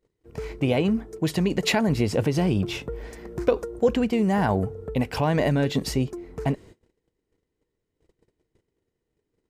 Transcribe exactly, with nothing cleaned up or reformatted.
The aim was to meet the challenges of his age. But what do we do now, in a climate emergency